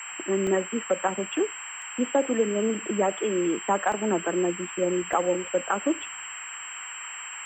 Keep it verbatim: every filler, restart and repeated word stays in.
እነዚህ ወጣቶችም ይፈቱልን የሚል ጥያቄ ሲያቀርቡ ነበር። እነዚህ የሚቃወሙት ወጣቶች